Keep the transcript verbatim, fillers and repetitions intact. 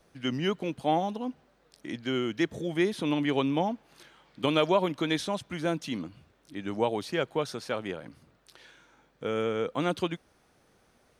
de mieux comprendre et de, d'éprouver son environnement, d'en avoir une connaissance plus intime et de voir aussi à quoi ça servirait. Euh, en introduction,